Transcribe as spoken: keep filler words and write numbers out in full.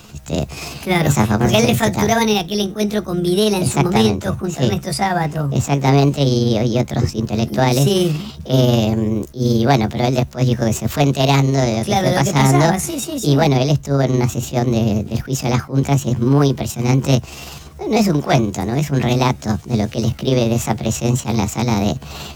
Este, claro, esa porque él le facturaban en aquel encuentro con Videla en su momento, junto sí. a Ernesto Sábato. Exactamente, y, y otros intelectuales. Sí. Eh, y bueno, pero él después dijo que se fue enterando de lo claro, que fue pasando. Que sí, sí, sí. Y bueno, él estuvo en una sesión de, del juicio a las juntas y es muy impresionante. No es un cuento, no es un relato de lo que él escribe de esa presencia en la sala de,